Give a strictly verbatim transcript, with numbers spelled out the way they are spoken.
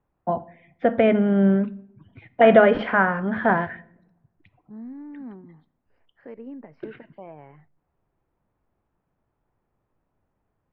จะเป็นไปดอยช้างค่ะอืมเคยได้ยินแต่ชื่อกาแฟ